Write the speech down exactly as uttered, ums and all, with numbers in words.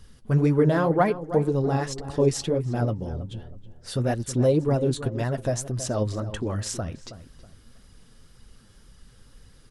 When we were now right over the last cloister of Malebolge, so that its lay brothers could manifest themselves unto our sight.